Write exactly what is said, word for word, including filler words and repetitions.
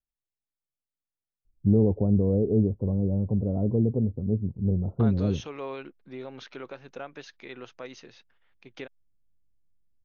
Luego, cuando e- ellos te van a llegar a comprar algo, le pones lo mismo, me Ah, imagino, entonces vaya. solo, digamos que lo que hace Trump es que los países que quieran